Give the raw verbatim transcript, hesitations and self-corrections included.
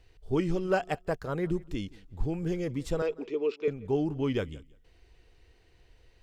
হৈহল্লা একটা কানে ঢুকতেই ঘুম ভেঙে বিছানায় উঠে বসলেন গৌর বৈরাগী